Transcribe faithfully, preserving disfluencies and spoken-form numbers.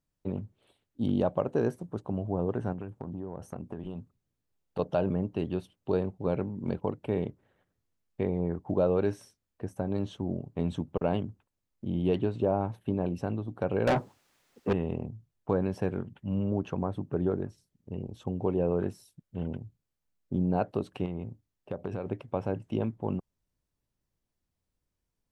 tiene. Y aparte de esto, pues como jugadores han respondido bastante bien. Totalmente, ellos pueden jugar mejor que, que jugadores que están en su, en su prime. Y ellos ya finalizando su carrera, eh, pueden ser mucho más superiores. Eh, son goleadores eh, innatos que, que a pesar de que pasa el tiempo,